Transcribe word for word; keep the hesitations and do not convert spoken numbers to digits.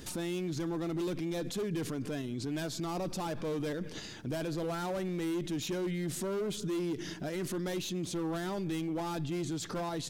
things, then we're going to be looking at two different things, and that's not a typo there. That is allowing me to show you first the uh, information surrounding why Jesus Christ